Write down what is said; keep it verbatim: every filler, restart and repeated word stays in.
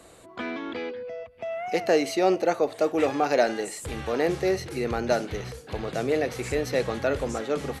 Esta edición trajo obstáculos más grandes, imponentes y demandantes, como también la exigencia de contar con mayor profundidad